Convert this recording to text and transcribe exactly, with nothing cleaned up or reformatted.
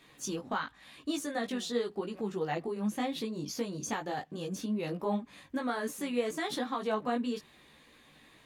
计划，意思呢就是鼓励雇主来雇佣三十岁以下的年轻员工。那么四月三十号就要关闭。